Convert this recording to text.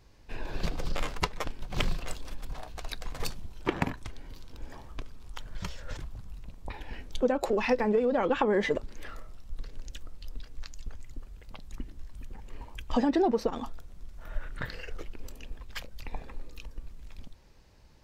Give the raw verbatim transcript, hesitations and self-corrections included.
有点苦，还感觉有点辣味似的，好像真的不酸了。